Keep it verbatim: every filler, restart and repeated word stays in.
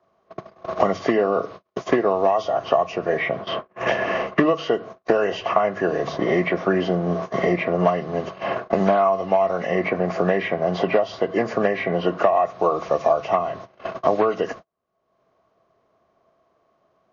one of Theodore, Theodore Roszak's observations. He looks at various time periods, the Age of Reason, the Age of Enlightenment, and now the modern Age of Information, and suggests that information is a God word of our time, a word that